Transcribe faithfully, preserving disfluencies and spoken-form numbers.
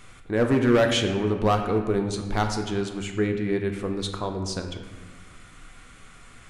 In every direction were the black openings of passages which radiated from this common center.